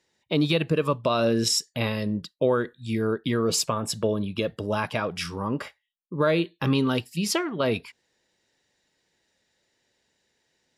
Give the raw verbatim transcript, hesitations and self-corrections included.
and you get a bit of a buzz, and or you're irresponsible and you get blackout drunk, right? I mean, like, these are like